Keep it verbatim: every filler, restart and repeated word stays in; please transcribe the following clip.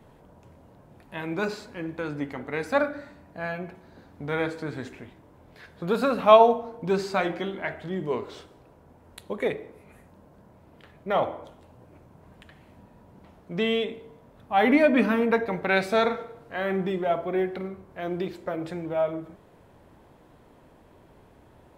and this enters the compressor, and the rest is history. So this is how this cycle actually works. Okay. Now, the idea behind a compressor and the evaporator and the expansion valve